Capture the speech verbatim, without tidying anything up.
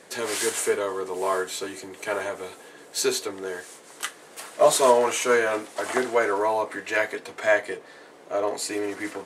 have a good fit over the large, so you can kind of have a system there. Also, I want to show you a good way to roll up your jacket to pack it. I don't see many people